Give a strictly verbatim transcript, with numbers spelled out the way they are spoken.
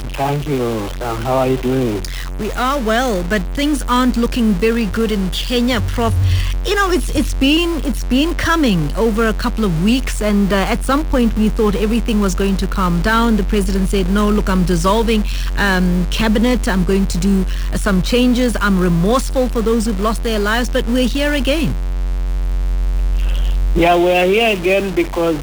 Thank you, Sam. How are you doing? We are well, but things aren't looking very good in Kenya, Prof. You know, it's it's been it's been coming over a couple of weeks, and uh, at some point we thought everything was going to calm down. The president said, "No, look, I'm dissolving um, cabinet. I'm going to do uh, some changes. I'm remorseful for those who've lost their lives." But we're here again. Yeah, we're here again because